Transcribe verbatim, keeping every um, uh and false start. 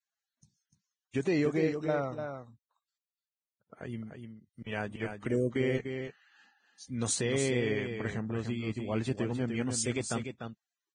Yo te digo yo que, te digo la, que la... Ay, ay, mira, yo mira, creo yo que, que no sé, no sé, por ejemplo, por ejemplo si, si igual si estoy con mi amigo, no sé qué tan